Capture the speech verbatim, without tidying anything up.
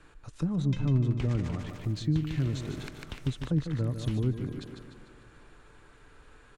A thousand pounds of dynamite, concealed canisters, was placed about some workings.